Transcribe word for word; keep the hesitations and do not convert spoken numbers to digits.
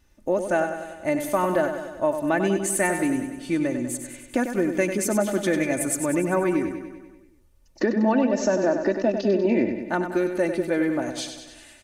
author and founder of Money Savvy Humans. Catherine, thank you so much for joining us this morning. How are you? Good morning, Asanda. I'm good, thank you. And you? I'm good, thank you very much.